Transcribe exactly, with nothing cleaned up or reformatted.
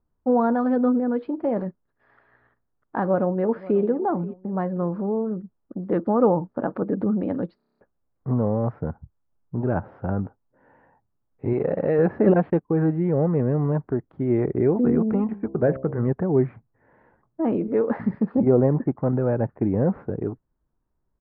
Um ano ela já dormia a noite inteira. Agora, o meu filho, não. O mais novo demorou para poder dormir a noite. Nossa, engraçado. E é, sei lá, acho que é coisa de homem mesmo, né? Porque eu, eu tenho Sim. dificuldade pra dormir até hoje. Aí, viu? E eu lembro que quando eu era criança, eu